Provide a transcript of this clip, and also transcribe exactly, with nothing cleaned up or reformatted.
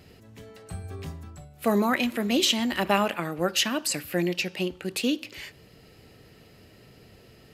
For more information about our workshops or Furniture Paint Boutique,